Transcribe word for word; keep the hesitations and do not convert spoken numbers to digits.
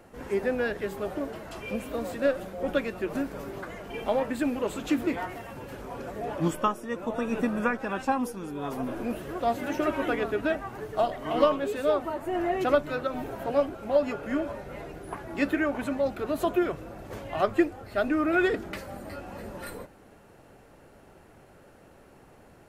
Edirne esnafı Mustansile kota getirdi. Ama bizim burası çiftlik. Mustansile kota getirdi derken açar mısınız biraz bunu? Mustansile şöyle kota getirdi. Adam mesela Çanakkale'den falan mal yapıyor. Getiriyor bizim Balkır'da satıyor. Abi kendi ürünü değil.